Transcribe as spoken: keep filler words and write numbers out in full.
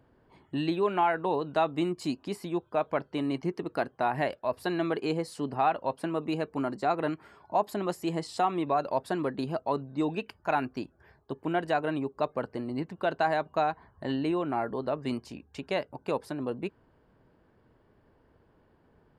Leonardo da Vinci किस युग का प्रतिनिधित्व करता है? ऑप्शन नंबर ए है सुधार, ऑप्शन नंबर बी है पुनर्जागरण, ऑप्शन नंबर सी है साम्यवाद, ऑप्शन नंबर डी है औद्योगिक क्रांति। तो पुनर्जागरण युग का प्रतिनिधित्व करता है आपका लियोनार्डो दा विंची। ठीक है, ओके, ऑप्शन नंबर बी।